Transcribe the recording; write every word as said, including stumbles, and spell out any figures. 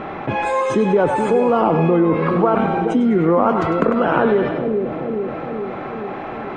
тебя славную квартиру отправит.